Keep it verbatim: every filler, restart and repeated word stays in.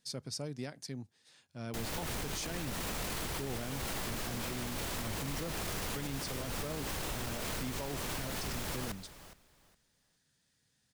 This episode, the acting uh, was off the chain for M and Mahindra, bringing to life well uh, the evolved characters and villains.